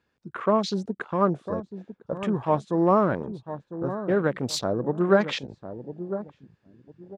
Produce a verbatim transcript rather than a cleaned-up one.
He crosses the conflict of two hostile lines of irreconcilable direction.